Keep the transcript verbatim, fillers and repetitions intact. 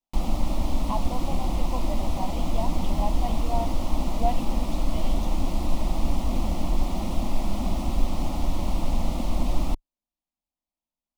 Atzo konotzeko ferrokarrila irratsaioan joan ikusten entzun.